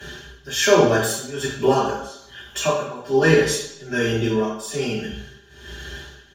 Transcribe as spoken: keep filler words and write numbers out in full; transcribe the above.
The show lets music bloggers talk about the latest in the indie rock scene.